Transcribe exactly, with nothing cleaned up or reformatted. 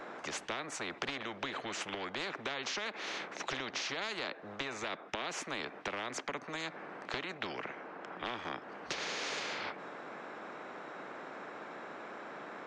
дистанции при любых условиях, дальше, включая безопасные транспортные коридоры. Ага.